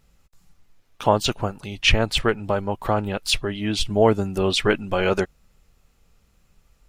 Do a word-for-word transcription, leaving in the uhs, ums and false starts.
Consequently, chants written by Mokranjac were used more than those written by other.